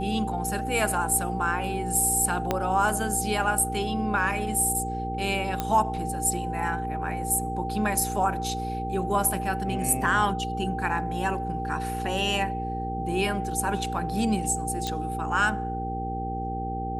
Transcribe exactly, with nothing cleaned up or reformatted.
Sim, com certeza, elas são mais saborosas e elas têm mais é, hops, assim, né? É mais, um pouquinho mais forte. E eu gosto daquela também Hum, stout, que tem um caramelo com café dentro, sabe? Tipo a Guinness, não sei se você já ouviu falar.